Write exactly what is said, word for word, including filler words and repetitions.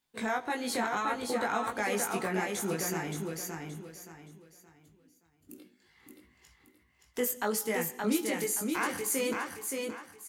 körperlicher Art oder auch geistiger Natur sein. Das aus der Mitte des achtzehnten